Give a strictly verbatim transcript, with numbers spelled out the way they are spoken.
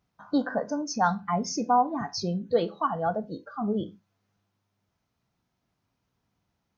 亦可增强癌细胞亚群对化疗的抵抗力。